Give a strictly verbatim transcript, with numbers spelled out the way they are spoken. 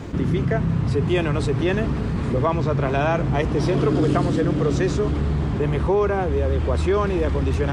Identifica, se tiene o no se tiene, los vamos a trasladar a este centro porque estamos en un proceso de mejora, de adecuación y de acondicionamiento.